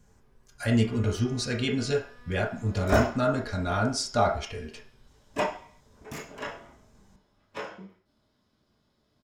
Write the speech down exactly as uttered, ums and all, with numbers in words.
Einige Untersuchungsergebnisse werden unter Landnahme Kanaans dargestellt.